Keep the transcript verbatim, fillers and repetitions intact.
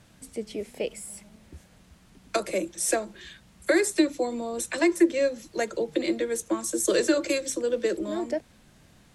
did you face? Okay, so first and foremost, I like to give like open-ended responses. So is it okay if it's a little bit long? No,